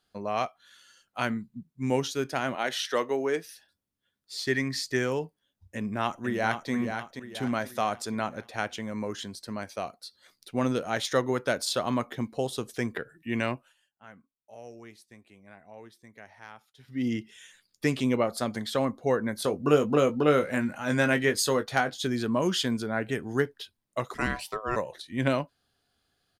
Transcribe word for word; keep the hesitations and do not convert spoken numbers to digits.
a lot. I'm most of the time I struggle with sitting still and not and reacting, not reacting to reacting, my reacting, thoughts and not reacting. attaching emotions to my thoughts. It's one of the I struggle with that. So I'm a compulsive thinker, you know. I'm always thinking, and I always think I have to be thinking about something so important and so blah blah blah, and and then I get so attached to these emotions and I get ripped across the world, you know.